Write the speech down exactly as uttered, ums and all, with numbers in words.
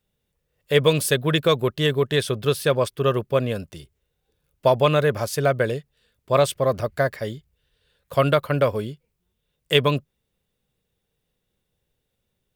ଏବଂ ସେଗୁଡ଼ିକ ଗୋଟିଏ ଗୋଟିଏ ସୁଦୃଶ୍ୟ ବସ୍ତୁର ରୂପ ନିଅନ୍ତି, ପବନରେ ଭାସିଲାବେଳେ ପରସ୍ପର ଧକ୍କା ଖାଇ, ଖଣ୍ଡ ଖଣ୍ଡ ହୋଇ, ଏବଂ